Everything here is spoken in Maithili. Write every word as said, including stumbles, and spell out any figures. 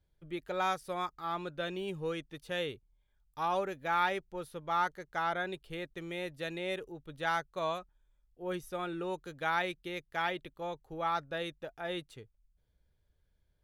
बिकलासँ आमदनी होइत छै, आओर गाय पोसबाक कारण खेतमे जनेर उपजा कऽ ओहिसँ लोक गायके काटि कऽ खुआ दैत अछि।